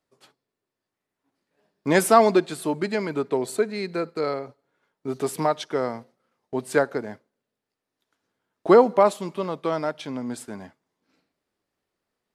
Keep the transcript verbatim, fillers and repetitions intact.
Не само да ти се обидим и да те осъди и да те, да те смачка от всякъде. Кое е опасното на този начин на мислене?